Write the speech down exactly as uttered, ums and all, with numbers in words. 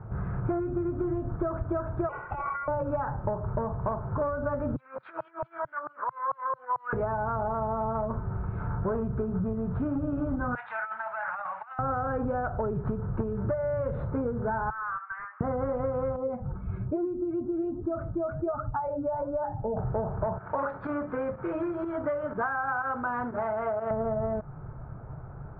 Çevik çevik çevik çok çok çok я ох ох ох коза девчина ой ты девчина чорна верховая ой чи підеш ти за мене Тіві тіві тіві тьох тьох тьох ай-я-я ох ох ох ох чи ти підеш за мене